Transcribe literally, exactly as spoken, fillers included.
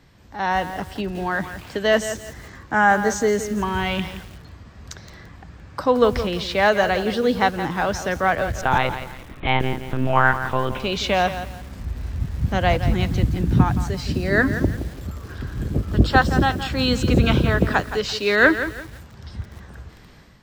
Add a few more to this. Uh, this is my colocasia that I usually have in the house that I brought outside, and the more colocasia that I planted in pots this year. The chestnut tree is getting a haircut this year.